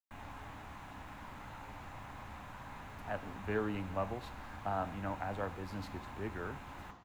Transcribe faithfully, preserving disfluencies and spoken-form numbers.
at varying levels. Um, you know, as our business gets bigger,